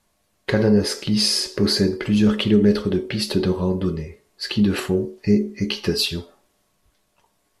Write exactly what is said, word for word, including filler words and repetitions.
Kananaskis possède plusieurs kilomètres de pistes de randonnée, ski de fond et équitation.